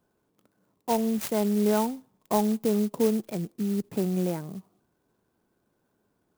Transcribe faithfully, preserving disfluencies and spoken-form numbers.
Ong Sam Leong Ong Teng Koon and Ee Peng Liang